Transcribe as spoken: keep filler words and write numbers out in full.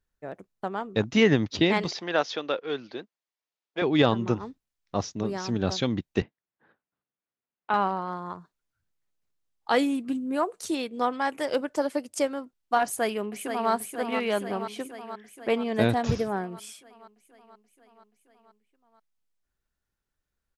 Diyorum, tamam mı? Ya diyelim ki bu Yani simülasyonda öldün ve uyandın. tamam, Aslında uyandım. simülasyon bitti. Aa, ay bilmiyorum ki. Normalde öbür tarafa gideceğimi varsayıyormuşum ama aslında bir uyanıyormuşum. Beni yöneten Evet. biri varmış.